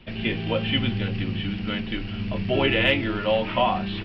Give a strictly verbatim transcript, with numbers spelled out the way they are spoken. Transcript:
kid what she was going to do. She was going to avoid anger at all costs.